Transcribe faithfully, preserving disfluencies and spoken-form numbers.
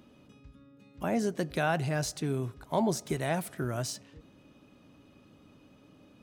Why is it that God has to almost get after us?